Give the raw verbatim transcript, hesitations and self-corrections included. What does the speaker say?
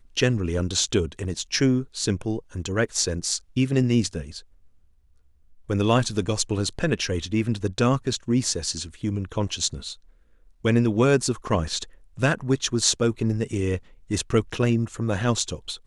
generally understood in its true, simple, and direct sense, even in these days. When the light of the gospel has penetrated even to the darkest recesses of human consciousness, when in the words of Christ, that which was spoken in the ear is proclaimed from the housetops,